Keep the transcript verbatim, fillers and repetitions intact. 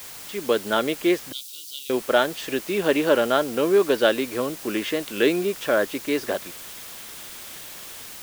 ची बदनामी केस दाखल जाले उपरांत श्रुती हरिहरनान नव्यो गजाली घेवन पुलिशेंत लैंगीक छळाची केस घातली.